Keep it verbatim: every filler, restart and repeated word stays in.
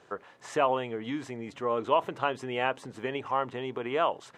selling or using these drugs, oftentimes in the absence of any harm to anybody else.